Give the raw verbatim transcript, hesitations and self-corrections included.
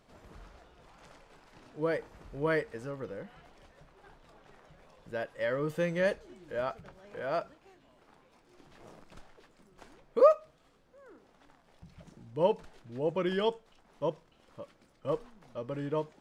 Wait, wait, is it over there? Is that arrow thing it? Yeah, yeah. Whoop! Bop, whoopity up, up, up, uppity up.